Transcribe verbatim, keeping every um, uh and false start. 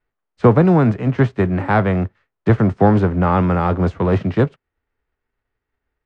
So if anyone's interested in having different forms of non-monogamous relationships,